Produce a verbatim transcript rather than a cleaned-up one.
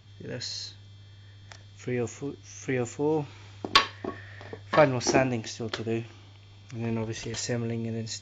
That's three or four, three or four. Five more sanding still to do, and then obviously assembling and then